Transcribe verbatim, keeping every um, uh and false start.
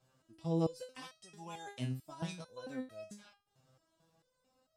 polos, activewear, and fine leather goods.